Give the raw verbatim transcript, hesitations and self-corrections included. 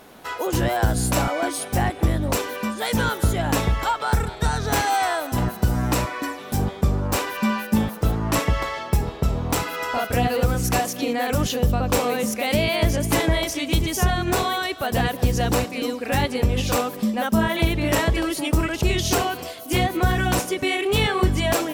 Уже осталось пять минут, займемся абордажем. По правилам сказки нарушит покой. Скорее за сценой следите со мной. Подарки забыты, украден мешок. Напали пираты, усни, курочки, шок. Дед Мороз теперь не удел.